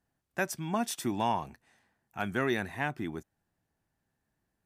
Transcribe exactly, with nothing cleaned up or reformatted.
That's much too long. I'm very unhappy with